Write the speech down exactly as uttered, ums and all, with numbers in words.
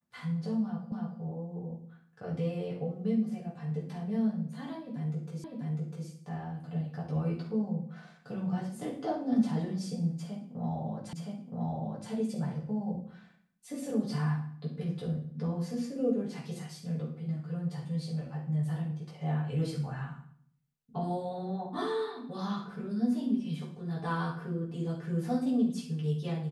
단정하고 하고 그러니까 내 옷매무새가 반듯하면 사람이 반듯해지, 반듯해진다. 그러니까 너희도 그런 거 아주 쓸데없는 자존심 채, 어, 채, 어, 차리지 말고 스스로 자 높일 좀 너 스스로를 자기 자신을 높이는 그런 자존심을 갖는 사람이 돼야 이러신 거야. 어, 와, 그런 선생님이 계셨구나. 나 그, 네가 그 선생님 지금 얘기하니까